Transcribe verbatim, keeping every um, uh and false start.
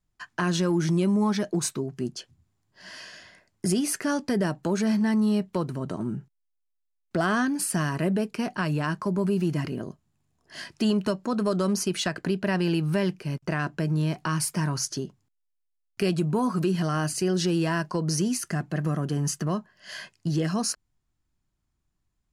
a že už nemôže ustúpiť. Získal teda požehnanie podvodom. Plán sa Rebeke a Jákobovi vydaril. Týmto podvodom si však pripravili veľké trápenie a starosti. Keď Boh vyhlásil, že Jákob získa prvorodenstvo, jeho